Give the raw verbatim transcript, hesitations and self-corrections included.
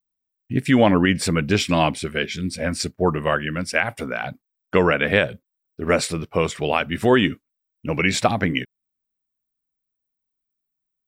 If you want to read some additional observations and supportive arguments after that, go right ahead. The rest of the post will lie before you. Nobody's stopping you.